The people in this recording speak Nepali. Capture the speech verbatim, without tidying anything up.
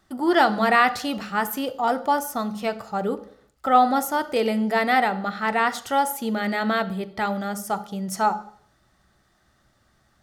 तेलुगु र मराठी भाषी अल्पसङ्ख्यकहरू क्रमशः तेलङ्गाना र महाराष्ट्र सिमानामा भेट्टाउन सकिन्छ।